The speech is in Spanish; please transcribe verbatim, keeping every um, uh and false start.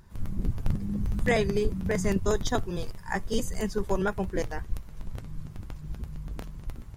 Frehley presentó "Shock Me" a Kiss en su forma completa.